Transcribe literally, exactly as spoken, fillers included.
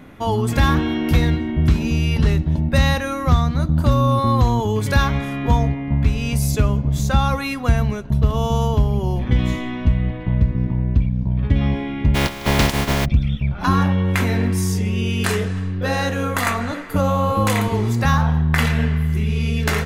I can feel it better on the coast. I won't be so sorry when we're close. I can see it better on the coast. I can feel it